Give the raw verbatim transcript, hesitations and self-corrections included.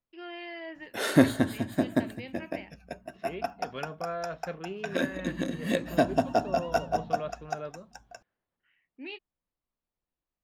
Digo de, de, de eso, de hecho él también rapea. ¿Sí? ¿Es bueno para hacer rimas y hacer sus beatbox o, o solo hace una de las dos? Mira,